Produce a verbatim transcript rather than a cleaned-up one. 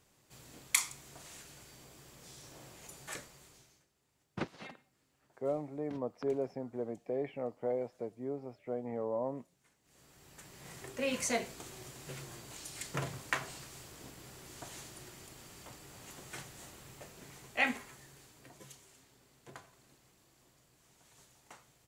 Currently, Mozilla's implementation requires that users train your own three X L. M.